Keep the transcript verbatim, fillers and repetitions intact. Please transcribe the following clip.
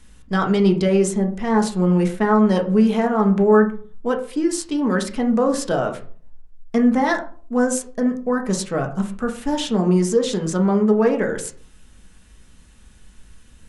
Not many days had passed when we found that we had on board what few steamers can boast of, and that was an orchestra of professional musicians among the waiters.